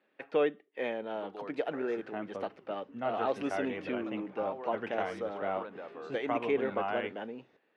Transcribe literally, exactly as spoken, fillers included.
factoid and uh, completely unrelated to what we just talked about. Uh, I was listening to the podcast, uh, The Indicator by Planet Manny.